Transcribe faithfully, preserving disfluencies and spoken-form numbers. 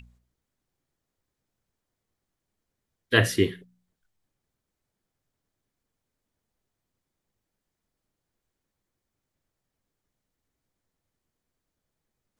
Eh sì,